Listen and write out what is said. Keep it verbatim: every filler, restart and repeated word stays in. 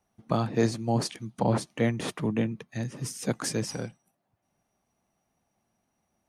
Agrippa, his most important student, as his successor.